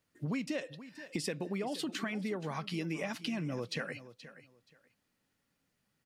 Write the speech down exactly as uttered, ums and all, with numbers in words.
We did. We did. He said, but we he also said, trained we also the Iraqi and the Afghan military. military.